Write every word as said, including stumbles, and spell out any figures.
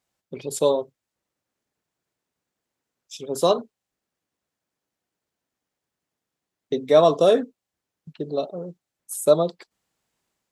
الحصان. مش الحصان؟ الجمل طيب؟ أكيد لأ. السمك.